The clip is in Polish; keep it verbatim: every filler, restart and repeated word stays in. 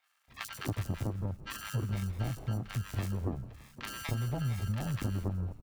To tak naprawdę organizacja i planowanie. Planowanie dnia i planowanie